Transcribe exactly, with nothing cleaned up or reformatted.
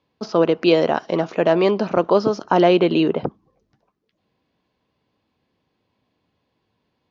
sobre piedra, en afloramientos rocosos al aire libre.